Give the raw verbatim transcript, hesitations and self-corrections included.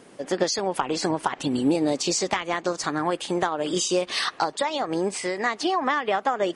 这个生活法律生活法庭里面呢，其实大家都常常会听到了一些呃专有名词。那今天我们要聊到的一